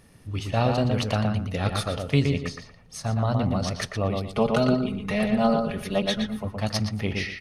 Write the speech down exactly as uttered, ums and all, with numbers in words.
Without understanding the actual physics, some animals exploit total internal reflection for catching fish.